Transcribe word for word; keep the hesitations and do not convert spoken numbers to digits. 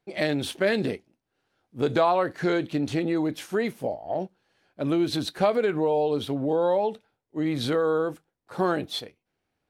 and spending, the dollar could continue its free fall and lose its coveted role as the world reserve currency.